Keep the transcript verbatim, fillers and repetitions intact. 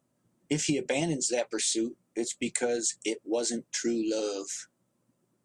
If he abandons that pursuit, it's because it wasn't true love.